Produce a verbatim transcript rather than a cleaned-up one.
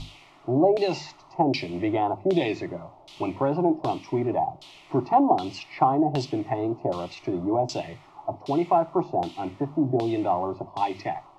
The latest tension began a few days ago when President Trump tweeted out, "For ten months, China has been paying tariffs to the U S A of twenty-five percent on fifty billion dollars of high tech.